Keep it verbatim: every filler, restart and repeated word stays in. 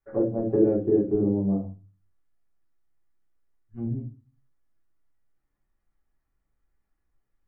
Bak mesela şey yapıyorum ama. Hı hı.